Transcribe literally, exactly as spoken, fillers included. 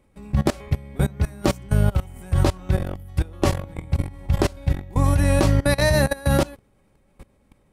when there's nothing left of me? Would it matter?